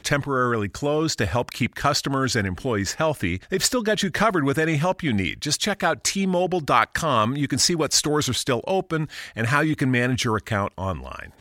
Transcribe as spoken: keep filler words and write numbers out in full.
Temporarily closed to help keep customers and employees healthy, they've still got you covered with any help you need. Just check out T Mobile dot com. You can see what stores are still open and how you can manage your account online.